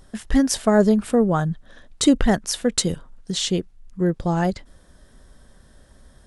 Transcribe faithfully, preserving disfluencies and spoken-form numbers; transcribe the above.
Fivepence farthing for one, twopence for two, the sheep replied.